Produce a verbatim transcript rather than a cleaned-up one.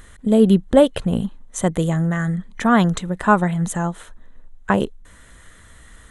"Lady Blakeney," said the young man, trying to recover himself. I...